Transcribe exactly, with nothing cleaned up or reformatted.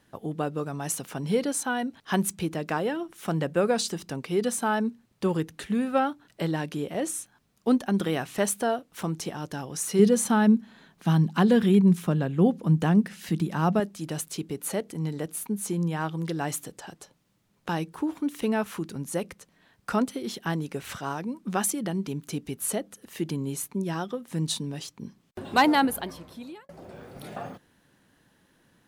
Oberbürgermeister von Hildesheim, Hans-Peter Geier von der Bürgerstiftung Hildesheim, Dorit Klüver, L A G S und Andrea Fester vom Theaterhaus Hildesheim waren alle Reden voller Lob und Dank für die Arbeit, die das T P Z in den letzten zehn Jahren geleistet hat. Bei Kuchen, Fingerfood und Sekt konnte ich einige fragen, was sie dann dem T P Z für die nächsten Jahre wünschen möchten. Mein Name ist Antje Kilian.